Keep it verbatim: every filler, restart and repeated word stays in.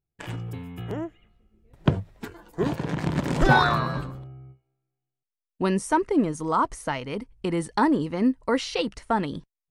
When something is lopsided, it is uneven or shaped funny.